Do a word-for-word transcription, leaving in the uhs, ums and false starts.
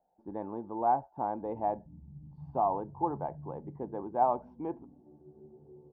Incidentally, the last time they had solid quarterback play, because it was Alex Smith